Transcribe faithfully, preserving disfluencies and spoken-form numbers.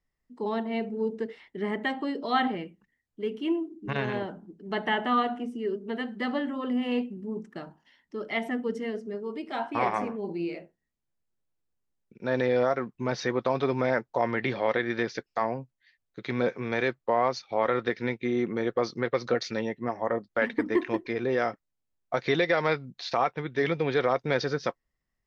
कौन है भूत, रहता कोई और है लेकिन हम्म। अ, बताता और किसी, मतलब डबल रोल है एक भूत का। तो ऐसा कुछ है उसमें, वो भी काफी हाँ अच्छी हाँ। मूवी है। नहीं नहीं यार, मैं सही बताऊं तो, तो मैं कॉमेडी हॉरर ही देख सकता हूँ। क्योंकि मैं, मेरे पास हॉरर देखने की, मेरे पास मेरे पास गट्स नहीं है कि मैं हॉरर बैठ के देख लूं अकेले, या अकेले क्या, मैं साथ में भी देख लूं तो मुझे रात में ऐसे ऐसे